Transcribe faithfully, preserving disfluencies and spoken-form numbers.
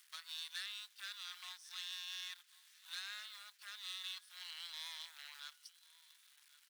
وإليك المصير لا يكلف الله نفسا